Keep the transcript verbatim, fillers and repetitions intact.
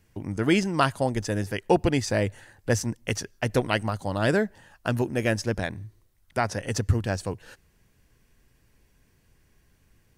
The reason Macron gets in is they openly say, listen, it's I don't like Macron either. I'm voting against Le Pen. That's it. It's a protest vote.